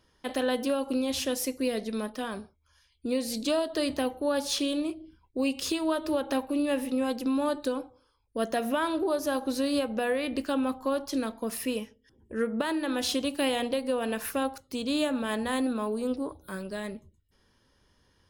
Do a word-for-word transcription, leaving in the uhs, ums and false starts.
inatarajiwa kunyesha siku ya Jumatano. Nyuzi joto itakuwa chini. Wiki watu watakunywa vinywaji moto, watavaa nguo za kuzuia baridi kama koti na kofia. Rubani na mashirika ya ndege wanafaa kutilia maanani mawingu angani.